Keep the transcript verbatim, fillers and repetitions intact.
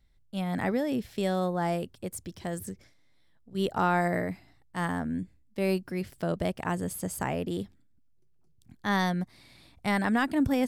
And I really feel like it's because we are um, very grief phobic as a society. Um, and I'm not going to play a